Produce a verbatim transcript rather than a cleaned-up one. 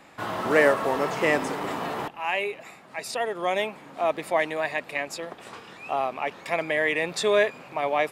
rare form of cancer. I, I started running uh, before I knew I had cancer. Um, I kind of married into it. My wife